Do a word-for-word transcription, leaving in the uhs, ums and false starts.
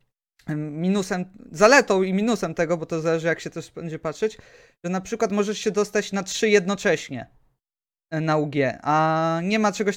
minusem, zaletą i minusem tego, bo to zależy jak się też będzie patrzeć, że na przykład możesz się dostać na trzy jednocześnie na U G, a nie ma czegoś